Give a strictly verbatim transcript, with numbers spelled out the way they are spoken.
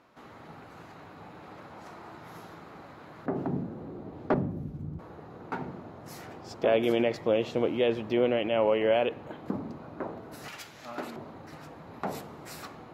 This guy give me an explanation of what you guys are doing right now while you're at it.